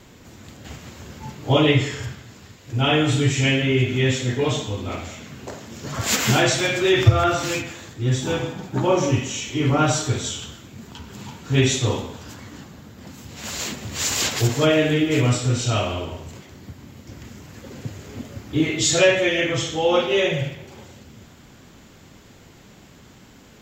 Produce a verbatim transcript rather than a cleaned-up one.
onih najuzvišenijih jeste Gospod naš. Najsvetliji praznik jeste Božić i Vaskrs Hristov, u kojem i mi vaskrsavamo. I sretenje Gospodnje